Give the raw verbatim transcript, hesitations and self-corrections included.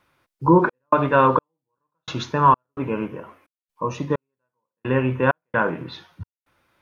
Guk erabakita daukagu borroka sistema barrutik egitea, auzitegietako helegiteak erabiliz.